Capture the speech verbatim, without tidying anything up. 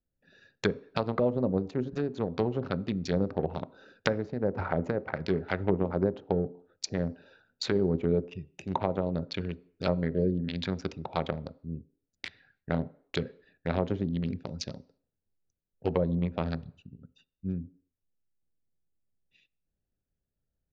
对，他从高升到摩斯，就是这种都是很顶尖的投行，但是现在他还在排队，还是或者说还在抽签，所以我觉得挺挺夸张的，就是让美国的移民政策挺夸张的，嗯，然后对，然后这是移民方向的，我不知道移民方向有什么问题，嗯。